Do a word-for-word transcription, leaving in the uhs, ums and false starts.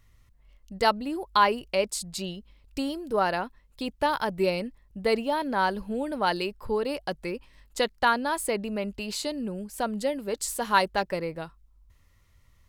W I H ਜੀ team ਦੁਆਰਾ ਕੀਤਾ ਅਧਿਐਨ ਦਰਿਆ ਨਾਲ ਹੋਣ ਵਾਲੇ ਖੋਰੇ ਅਤੇ ਚੱਟਾਨਾਂ ਸੈਡੀਮੈਂਟੇਸ਼ਨ ਨੂੰ ਸਮਝਣ ਵਿੱਚ ਸਹਾਇਤਾ ਕਰੇਗਾ।